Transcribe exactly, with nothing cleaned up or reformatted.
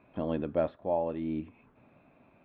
apparently the best quality